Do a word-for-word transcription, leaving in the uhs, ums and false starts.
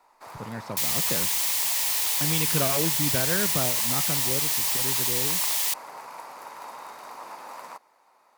putting ourselves out there. I mean, it could always be better, but knock on wood, it's as good as it is.